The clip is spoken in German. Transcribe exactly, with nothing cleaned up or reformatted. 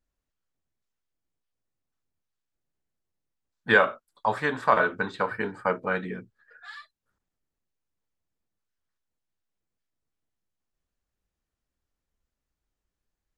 Ja, auf jeden Fall, bin ich auf jeden Fall bei dir.